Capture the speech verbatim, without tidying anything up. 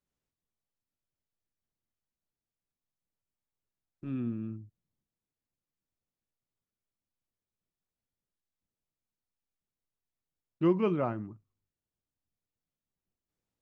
Hmm. Google Drive mı?